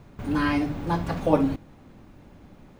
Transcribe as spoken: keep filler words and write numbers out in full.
นายณัฐพล